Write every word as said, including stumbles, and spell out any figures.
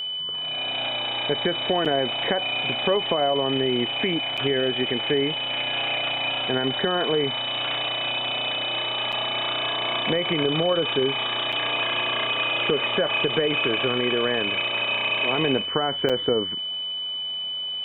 At this point, I've cut the profile on the feet here, as you can see, and I'm currently making the mortises to accept the bases on either end. Well, I'm in the process of